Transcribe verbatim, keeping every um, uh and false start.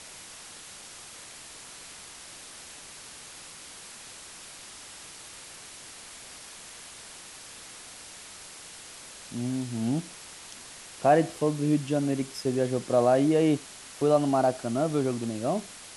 Uhum. Cara, e tu falou do Rio de Janeiro que você viajou pra lá. E aí, foi lá no Maracanã ver o jogo do Mengão?